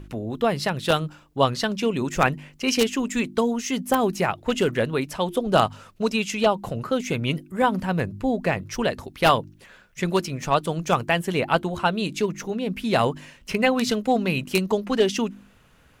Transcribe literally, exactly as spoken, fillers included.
不断上升，网上就流传这些数据都是造假或者人为操纵的，目的是要恐吓选民，让他们不敢出来投票。全国警察总长丹斯里阿都哈密就出面辟谣，前代卫生部每天公布的数据